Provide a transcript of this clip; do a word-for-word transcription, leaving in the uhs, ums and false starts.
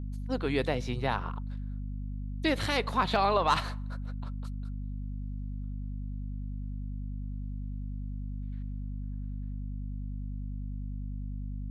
四个月带薪假，这也太夸张了吧！